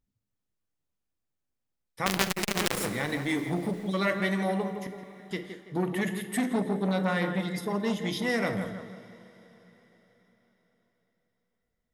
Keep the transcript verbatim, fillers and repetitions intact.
Tam da dediğim burası. Yani bir hukuk olarak benim oğlum çünkü bu Türk Türk hukukuna dair bilgisi orada hiçbir işine yaramıyor.